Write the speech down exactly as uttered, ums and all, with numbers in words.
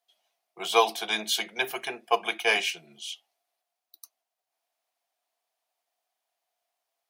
resulted in significant publications.